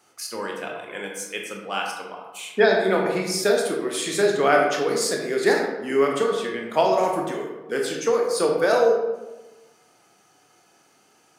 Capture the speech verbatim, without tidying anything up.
storytelling, and it's it's a blast to watch. Yeah, you know, he says to her, she says, do I have a choice? And he goes, yeah, you have a choice. You can call it off or do it. That's your choice. So Vel